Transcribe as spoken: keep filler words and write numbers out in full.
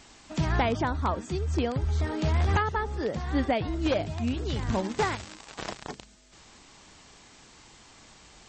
带上好心情，八八四自在音乐与你同在。